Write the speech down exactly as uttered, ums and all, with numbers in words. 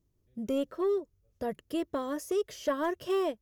देखो! तट के पास एक शार्क है!